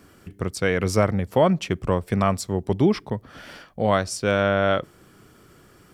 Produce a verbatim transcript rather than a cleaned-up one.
про цей резервний фонд чи про фінансову подушку. Ось,